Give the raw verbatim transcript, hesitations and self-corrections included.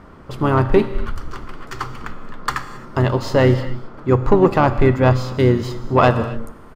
What's my I P? And it'll say your public I P address is whatever.